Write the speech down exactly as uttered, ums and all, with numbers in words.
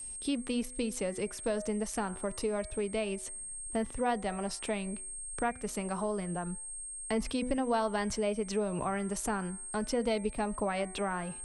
Keep these pieces exposed in the sun for two or three days, then thread them on a string, practicing a hole in them, and keep in a well-ventilated room or in the sun until they become quite dry.